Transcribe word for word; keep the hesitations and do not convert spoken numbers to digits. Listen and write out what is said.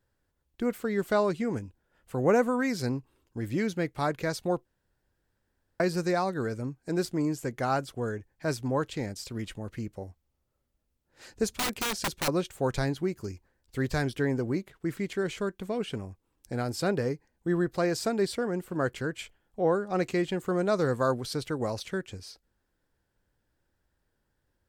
Do it for your fellow human. For whatever reason, reviews make podcasts more eyes of the algorithm, and this means that God's Word has more chance to reach more people. This podcast is published four times weekly. Three times during the week, we feature a short devotional, and on Sunday, we replay a Sunday sermon from our church, or on occasion from another of our sister Wells churches.